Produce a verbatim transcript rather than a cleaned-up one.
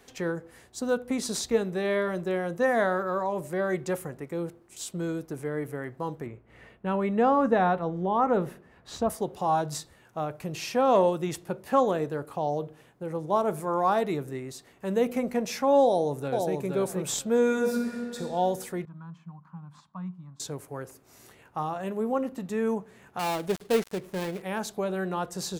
So that piece of skin there and there and there are all very different. They go smooth to very, very bumpy. Now we know that a lot of cephalopods uh, can show these papillae, they're called. There's a lot of variety of these, and they can control all of those. All they can go from smooth to all three-dimensional, kind of spiky and so forth. Uh, and we wanted to do uh, this basic thing, ask whether or not this is